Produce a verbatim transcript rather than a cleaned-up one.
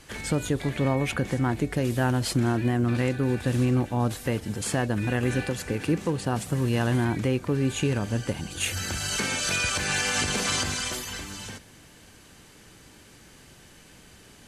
Sociokulturološka tematika i danas na dnevnom redu u terminu od pet do sedam. Realizatorska ekipa u sastavu Jelena Dejković i Robert Denić.